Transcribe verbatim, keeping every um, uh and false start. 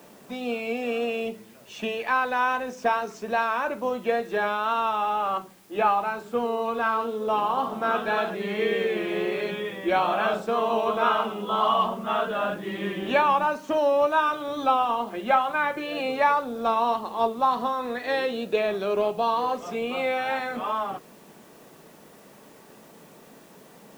Şialar sesler bu gece Ya Resulallah mededi Ya Resulallah mededi Ya Resulallah Ya Nebiyallah Allah'ın ey dilrubası